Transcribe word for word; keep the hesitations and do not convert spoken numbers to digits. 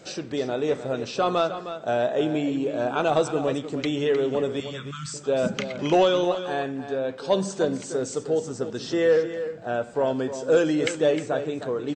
should be an aliyah for her neshama. Uh, Amy uh, and her husband, when he can be here, are one of the most uh, loyal and uh, constant uh, supporters of the shir uh, from its earliest days, I think, or at least